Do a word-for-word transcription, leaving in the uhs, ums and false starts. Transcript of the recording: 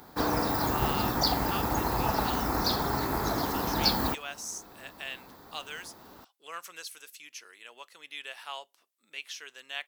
uh, U S and others learn from this for the future? You know, what can we do to help make sure the next